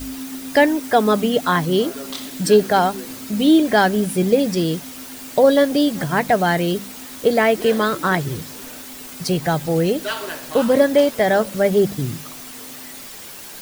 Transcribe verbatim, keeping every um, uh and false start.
कनकमबी आहे जेका बेलगावी ज़िले जे ओलंदी घाट वारे इलाइक़े मां आहे जेका पोइ उभरंदे तरफ़ वहे थी।